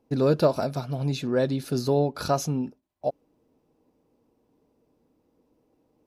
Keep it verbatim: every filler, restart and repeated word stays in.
die Leute auch einfach noch nicht ready für so krassen